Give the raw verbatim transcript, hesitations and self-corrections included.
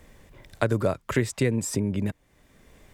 ꯑꯗꯨꯒ ꯈ꯭ꯔꯤꯁꯇꯤꯌꯟꯁꯤꯡꯒꯤꯅ